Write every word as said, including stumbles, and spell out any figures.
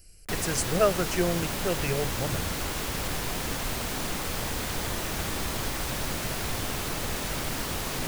It's as well that you only killed the old woman.